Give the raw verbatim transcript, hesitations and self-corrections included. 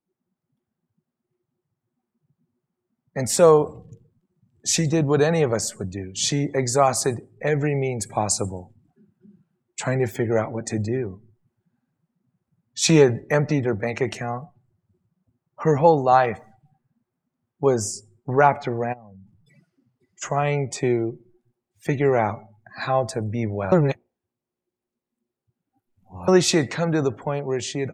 And so she did what any of us would do. She exhausted every means possible, trying to figure out what to do. She had emptied her bank account. Her whole life was wrapped around trying to figure out how to be well. Finally, she had come to the point where she had